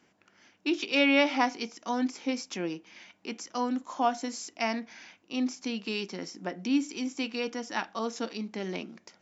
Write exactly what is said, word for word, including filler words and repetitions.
Each area has its own history, its own causes and instigators, but these instigators are also interlinked.